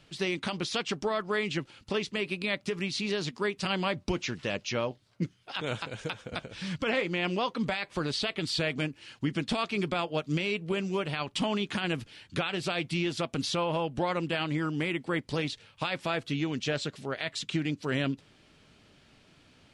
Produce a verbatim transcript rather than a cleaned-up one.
They encompass such a broad range of placemaking activities. He has a great time. I butchered that, Joe. But hey, man, welcome back for the second segment. We've been talking about what made Wynwood, how Tony kind of got his ideas up in Soho, brought them down here, made a great place. High five to you and Jessica for executing for him.